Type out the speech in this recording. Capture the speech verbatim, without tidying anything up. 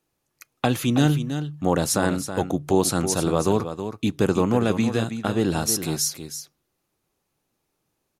Al final, Morazán ocupó San Salvador y perdonó la vida a Velázquez.